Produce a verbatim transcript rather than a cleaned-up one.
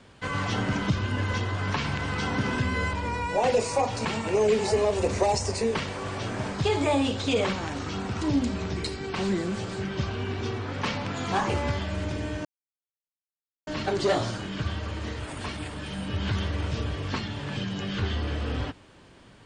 Why the fuck did you know he was in love with a prostitute? Give Daddy a kid. I'm in. Hi. I'm Jill.